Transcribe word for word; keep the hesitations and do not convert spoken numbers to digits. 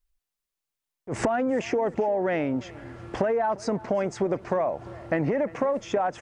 To find your short ball range, play out some points with a pro and hit approach shots